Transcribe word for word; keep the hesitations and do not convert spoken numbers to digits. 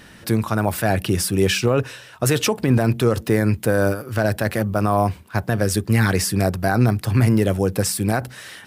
hanem a felkészülésről. Azért sok minden történt veletek ebben a, hát nevezzük nyári szünetben, nem tudom mennyire volt ez szünet,